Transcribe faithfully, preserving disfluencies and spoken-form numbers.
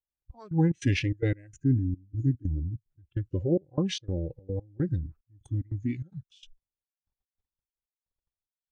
Pod went fishing that afternoon with a gun and took the whole arsenal along with him, including the axe.